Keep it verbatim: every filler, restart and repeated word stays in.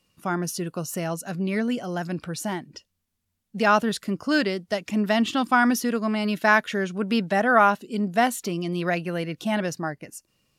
pharmaceutical sales of nearly eleven percent. The authors concluded that conventional pharmaceutical manufacturers would be better off investing in the regulated cannabis markets,